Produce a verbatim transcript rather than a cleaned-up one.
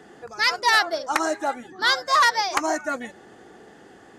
মানতে হবে, আমাদের দাবি মানতে হবে, আমাদের দাবি।